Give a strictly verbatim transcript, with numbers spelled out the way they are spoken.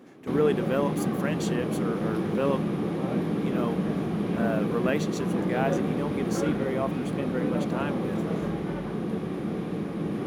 to really develop some friendships or, or develop, you know, uh, relationships with guys that you don't get to see very often or spend very much time with.